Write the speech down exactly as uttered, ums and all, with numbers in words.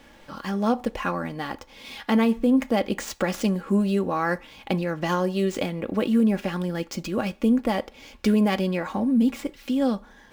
I love the power in that. And I think that expressing who you are and your values and what you and your family like to do, I think that doing that in your home makes it feel